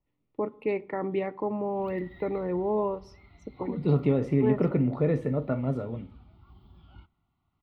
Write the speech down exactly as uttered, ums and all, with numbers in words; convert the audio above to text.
porque cambia como el tono de voz, se pone Justo eso te iba a decir, yo creo que en fuerte. mujeres se nota más aún.